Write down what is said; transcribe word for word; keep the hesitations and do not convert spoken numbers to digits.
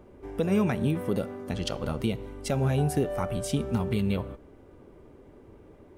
本来有买衣服的，但是找不到店，夏木还因此发脾气闹别扭。